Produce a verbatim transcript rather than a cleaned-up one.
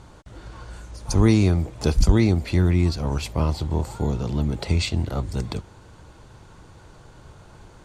Three, the three impurities are responsible for the limitation of the